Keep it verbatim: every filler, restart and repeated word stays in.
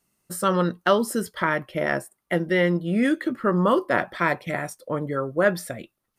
someone else's podcast, and then you could promote that podcast on your website.